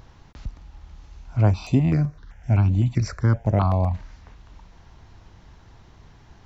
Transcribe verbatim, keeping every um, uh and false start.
Россия. Родительское право.